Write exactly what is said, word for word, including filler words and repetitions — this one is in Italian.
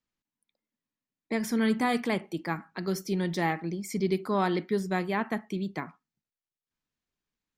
Personalità eclettica, Agostino Gerli si dedicò alle più svariate attività.